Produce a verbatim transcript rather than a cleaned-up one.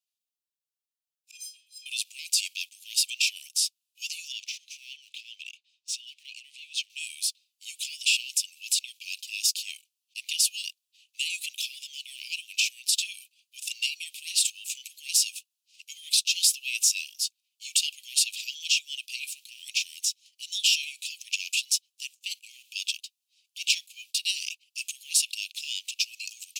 is brought to you by Progressive Insurance. Whether you love true crime or comedy, celebrity interviews or news, you call the shots on what's in your podcast queue. And guess what? Now you can call them on your auto insurance too with the Name Your Price tool from Progressive. It works just the way it sounds. You tell Progressive how much you want to pay for car insurance, and they'll show you coverage options that fit your budget. Get your quote today at progressive dot com to join the over